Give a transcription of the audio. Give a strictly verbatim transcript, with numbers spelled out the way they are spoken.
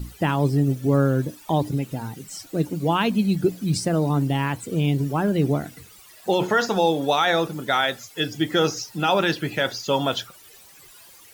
thousand word ultimate guides. Like, why did you go, you settle on that, and why do they work? Well, first of all, why ultimate guides? It's because nowadays we have so much